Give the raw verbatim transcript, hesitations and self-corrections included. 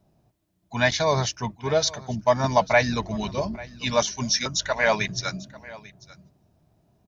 Conèixer les estructures que componen l'aparell locomotor i les funcions que realitzen.